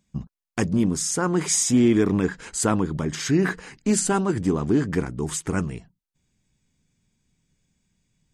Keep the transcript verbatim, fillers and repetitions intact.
одним из самых северных, самых больших и самых деловых городов страны.